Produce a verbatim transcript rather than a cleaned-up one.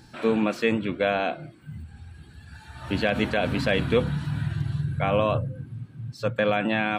Itu mesin juga bisa tidak bisa hidup kalau setelannya